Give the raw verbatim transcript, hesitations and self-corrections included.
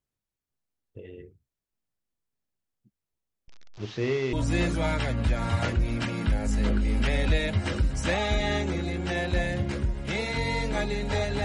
Eh, Use uzizwa kanjani mina sengimele sengimele ingalindele